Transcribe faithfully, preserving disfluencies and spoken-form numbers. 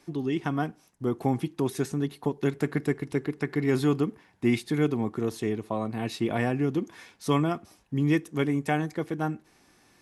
dolayı hemen böyle config dosyasındaki kodları takır takır takır takır yazıyordum. Değiştiriyordum o crosshair'ı falan, her şeyi ayarlıyordum. Sonra millet böyle internet kafeden